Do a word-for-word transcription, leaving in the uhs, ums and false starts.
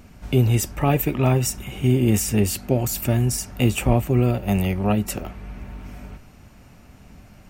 In his private life, he is a sports fan, a traveler, and a writer.